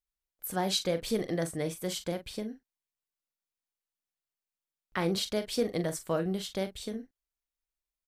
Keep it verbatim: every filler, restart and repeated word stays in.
Zwei Stäbchen in das nächste Stäbchen. Ein Stäbchen in das folgende Stäbchen.